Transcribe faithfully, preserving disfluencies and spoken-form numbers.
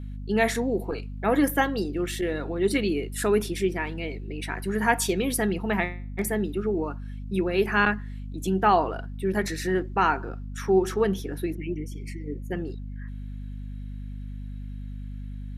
应该是误会。然后这个三米就是我觉得这里稍微提示一下应该也没啥，就是它前面是三米后面还是三米，就是我以为它已经到了，就是它只是 bug 出出问题了，所以才一直显示三米。